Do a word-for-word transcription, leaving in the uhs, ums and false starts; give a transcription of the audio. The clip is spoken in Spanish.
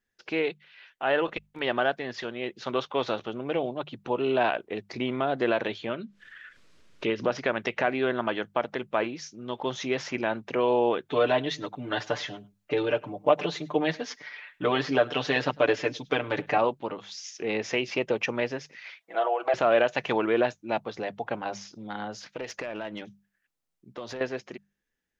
que hay algo que me llama la atención y son dos cosas. Pues número uno, aquí por la, el clima de la región, que es básicamente cálido en la mayor parte del país, no consigues cilantro todo el año, sino como una estación que dura como cuatro o cinco meses. Luego el cilantro se desaparece del supermercado por eh, seis, siete, ocho meses y no lo vuelves a ver hasta que vuelve la, la, pues, la época más, más fresca del año. Entonces es triste